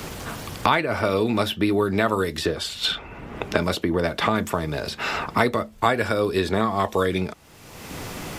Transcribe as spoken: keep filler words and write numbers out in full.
Idaho must be where never exists. That must be where that time frame is. Idaho is now operating